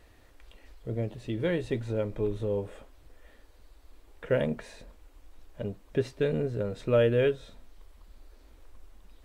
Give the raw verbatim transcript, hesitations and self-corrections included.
We're going to see various examples of cranks and pistons and sliders